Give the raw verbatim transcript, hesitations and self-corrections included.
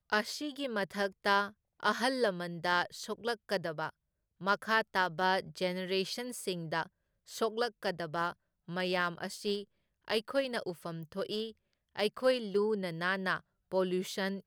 ꯑꯁꯤꯒꯤ ꯃꯊꯛꯇ ꯑꯍꯜ ꯂꯃꯟꯗ ꯁꯣꯛꯂꯛꯀꯗꯕ, ꯃꯈꯥ ꯇꯥꯕ ꯖꯦꯅꯦꯔꯦꯁꯟꯁꯤꯡꯗ ꯁꯣꯛꯂꯛꯀꯗꯕ ꯃꯌꯥꯝ ꯑꯁꯤ ꯑꯩꯈꯣꯏꯅ ꯎꯐꯝ ꯊꯣꯛꯏ, ꯑꯩꯈꯣꯏ ꯂꯨꯅ ꯅꯥꯟꯅ ꯄꯣꯂ꯭ꯌꯨꯁꯟ